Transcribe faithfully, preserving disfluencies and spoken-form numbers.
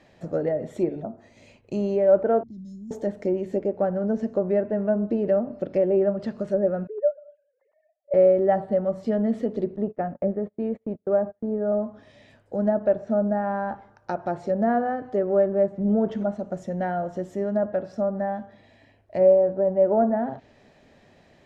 se podría decir, ¿no? Y otro que me gusta es que dice que cuando uno se convierte en vampiro, porque he leído muchas cosas de vampiros, eh, las emociones se triplican. Es decir, si tú has sido una persona apasionada, te vuelves mucho más apasionado. Si has sido una persona eh, renegona,